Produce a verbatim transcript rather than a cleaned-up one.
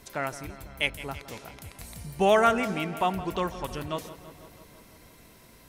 পুৰস্কাৰ আছিল এক লাখ টকা। বৰালি মীন পাম গোটৰ সৌজন্যত